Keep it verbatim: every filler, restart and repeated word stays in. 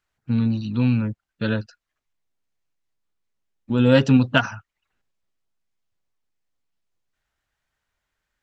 من ضمن الثلاثة. والولايات المتحدة.